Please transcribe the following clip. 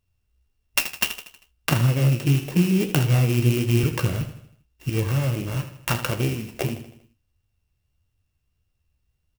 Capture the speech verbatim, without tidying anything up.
Abantu ikumi ababaire nibiruka Yohana akaba omukuru.